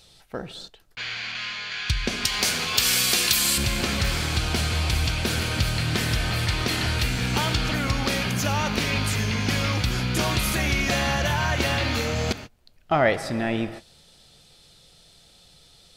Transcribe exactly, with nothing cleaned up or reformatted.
first. I'm through with talking to you. Don't say that I am. All right, so now you've